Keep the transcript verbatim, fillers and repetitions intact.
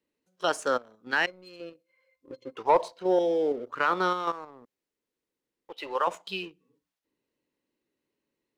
Това са наеми, счетоводство, охрана, осигуровки.